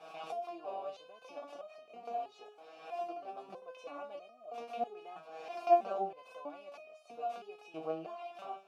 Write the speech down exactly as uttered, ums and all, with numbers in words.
في وواجبات أطراف الإنتاج ضمن منظومة عمل متكاملة تبدأ من التوعية الاستباقية واللاحقة